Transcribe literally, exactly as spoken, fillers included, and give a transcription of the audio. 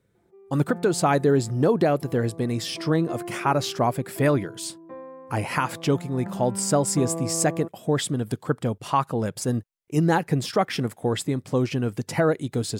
On the crypto side, there is no doubt that there has been a string of catastrophic failures. I half-jokingly called Celsius the second horseman of the crypto-apocalypse, and in that construction, of course, the implosion of the Terra ecosystem